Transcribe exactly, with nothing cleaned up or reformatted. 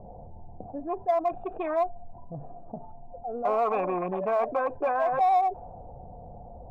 Does this sound like Shakira? Oh, baby, when you talk like that.